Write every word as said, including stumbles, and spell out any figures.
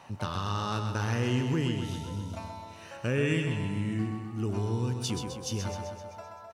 大乃未已，儿女罗九江。